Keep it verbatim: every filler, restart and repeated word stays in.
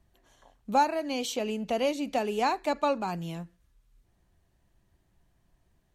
Va renéixer l'interès italià cap a Albània.